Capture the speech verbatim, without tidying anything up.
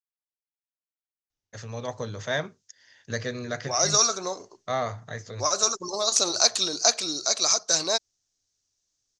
في الموضوع كله، فاهم؟ لكن لكن وعايز اقول لك ان هو اه عايز تقول وعايز اقول لك ان هو اصلا الاكل الاكل الاكل حتى هناك